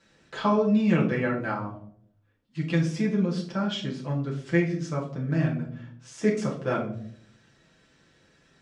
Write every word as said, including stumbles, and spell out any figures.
How near they are now! You can see the mustaches on the faces of the men, six of them.